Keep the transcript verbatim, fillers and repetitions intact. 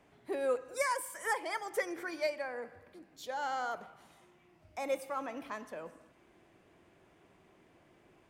who, yes, the Hamilton creator, good job. And it's from Encanto.